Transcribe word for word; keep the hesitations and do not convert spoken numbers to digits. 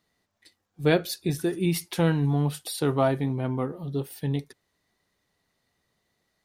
Webbs is the easternmost surviving member of the Finnic.